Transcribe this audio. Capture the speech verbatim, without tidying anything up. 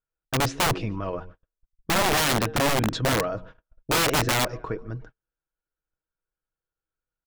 I was thinking, Moa, when we land at the moon tomorrow, where is our equipment?